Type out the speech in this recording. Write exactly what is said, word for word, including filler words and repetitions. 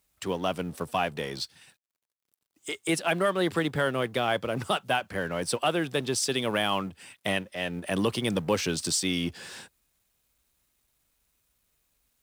to eleven for five days. It's, I'm normally a pretty paranoid guy, but I'm not that paranoid. So other than just sitting around and and and looking in the bushes to see